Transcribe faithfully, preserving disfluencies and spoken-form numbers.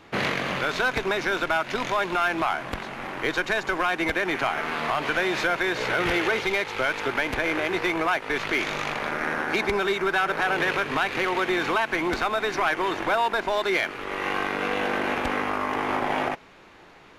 The circuit measures about two point nine miles. It's a test of riding at any time. On today's surface, only racing experts could maintain anything like this speed. Keeping the lead without apparent effort, Mike Hailwood is lapping some of his rivals well before the end.